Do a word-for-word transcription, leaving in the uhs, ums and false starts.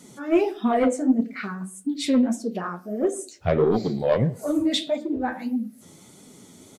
Hi, heute mit Carsten. Schön, dass du da bist. Hallo, guten Morgen. Und wir sprechen über ein